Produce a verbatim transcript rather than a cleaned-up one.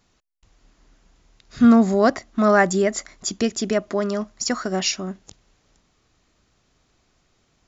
ну вот молодец теперь тебя понял все хорошо